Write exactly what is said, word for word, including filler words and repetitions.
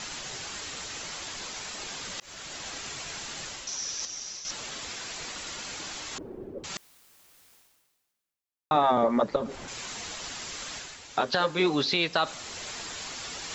हाँ मतलब अच्छा, अभी उसी हिसाब